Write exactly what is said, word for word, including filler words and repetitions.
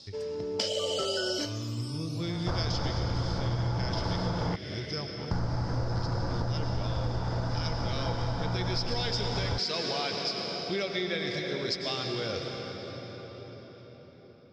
我应该是这个，应该是这个，这样吧。Let him go. Let him go. If they destroy some things, so what? We don't need anything to respond with.